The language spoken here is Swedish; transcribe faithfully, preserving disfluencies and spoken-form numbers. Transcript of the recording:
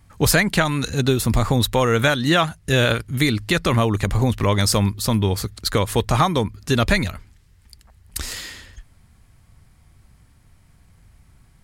Och sen kan du som pensionssparare välja eh, vilket av de här olika pensionsbolagen som, som då ska få ta hand om dina pengar.